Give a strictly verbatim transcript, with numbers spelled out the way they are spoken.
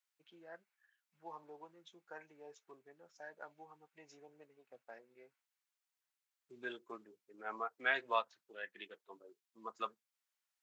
कि यार वो हम लोगों ने जो कर लिया स्कूल में ना शायद अब वो हम अपने जीवन में नहीं कर पाएँगे। बिल्कुल, बिल्कुल। मैं म मैं इस बात से पूरा एग्री करता हूँ भाई। मतलब